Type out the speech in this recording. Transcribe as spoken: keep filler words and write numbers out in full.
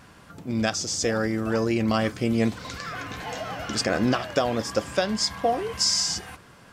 necessary, really, in my opinion. I'm just gonna knock down its defense points.